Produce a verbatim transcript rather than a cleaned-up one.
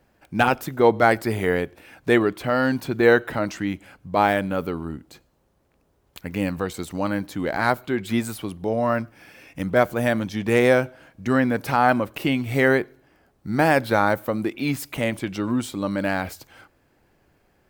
not to go back to Herod, they returned to their country by another route. Again, verses one and two. After Jesus was born in Bethlehem in Judea, during the time of King Herod, Magi from the east came to Jerusalem and asked,